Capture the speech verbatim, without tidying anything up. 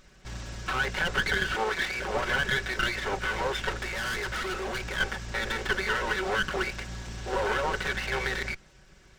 High temperatures will exceed one hundred degrees over most of the area through the weekend and into the early work week, while relative humidity